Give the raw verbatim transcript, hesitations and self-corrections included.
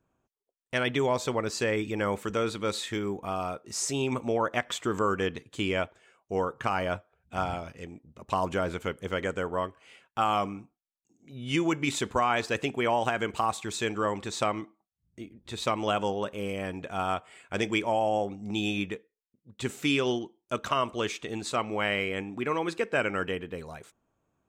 And I do also want to say, you know, for those of us who uh, seem more extroverted, Kia or Kaya, uh, and apologize if I, if I get that wrong, um, you would be surprised. I think we all have imposter syndrome to some to some level, and uh, I think we all need to feel accomplished in some way, and we don't always get that in our day-to-day life.